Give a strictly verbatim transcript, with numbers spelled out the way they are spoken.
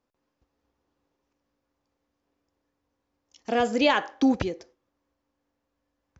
разряд тупит